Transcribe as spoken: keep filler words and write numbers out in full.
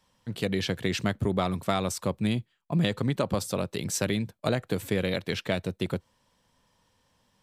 Kérdésekre is megpróbálunk választ kapni, amelyek a mi tapasztalataink szerint a legtöbb félreértést keltették a